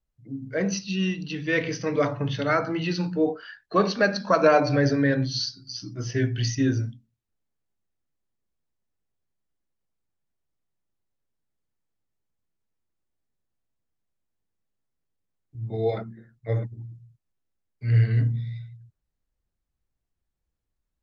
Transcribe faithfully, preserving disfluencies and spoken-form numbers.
Antes de, de ver a questão do ar-condicionado, me diz um pouco, quantos metros quadrados mais ou menos você precisa? Boa. Uhum.